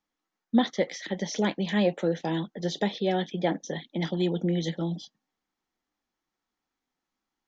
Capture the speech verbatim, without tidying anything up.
Mattox had a slightly higher profile as a specialty dancer in Hollywood musicals.